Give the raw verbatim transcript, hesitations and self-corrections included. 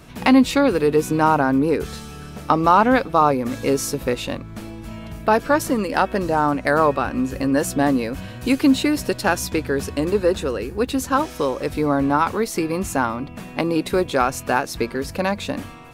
and ensure that it is not on mute. A moderate volume is sufficient. By pressing the up and down arrow buttons in this menu, you can choose to test speakers individually, which is helpful if you are not receiving sound and need to adjust that speaker's connection.